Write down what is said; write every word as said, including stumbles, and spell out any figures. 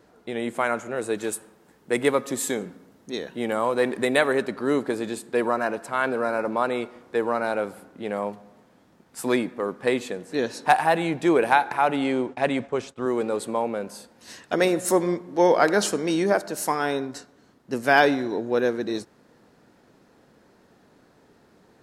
you know, you find entrepreneurs, they just, they give up too soon. Yeah. You know, they they never hit the groove because they just, they run out of time, they run out of money, they run out of, you know, sleep or patience. Yes. How, how do you do it? How, how do you how do you push through in those moments? I mean, from well, I guess for me, you have to find the value of whatever it is